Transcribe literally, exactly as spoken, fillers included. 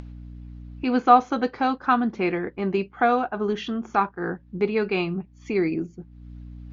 He was also the co-commentator in the Pro Evolution Soccer video game series.